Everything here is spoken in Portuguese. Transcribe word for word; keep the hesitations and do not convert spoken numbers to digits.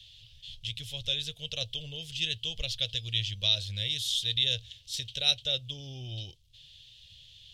de que o Fortaleza contratou um novo diretor para as categorias de base, não é isso? Seria, se trata do